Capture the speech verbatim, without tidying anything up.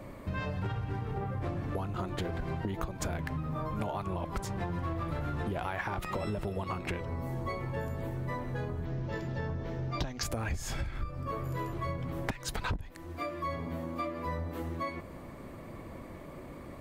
one hundred. Recon tag. Not unlocked. Yeah, I have got level one hundred. Thanks, dice. Thanks for nothing.